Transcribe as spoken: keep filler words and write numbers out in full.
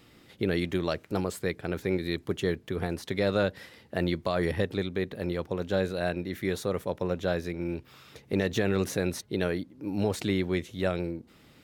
You know, you do like namaste kind of thing. You put your two hands together and you bow your head a little bit and you apologize. And if you're sort of apologizing in a general sense, you know, mostly with young